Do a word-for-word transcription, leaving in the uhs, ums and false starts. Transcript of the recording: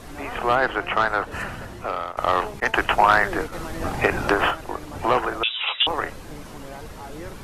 These lives are trying to uh, are intertwined in this lovely story.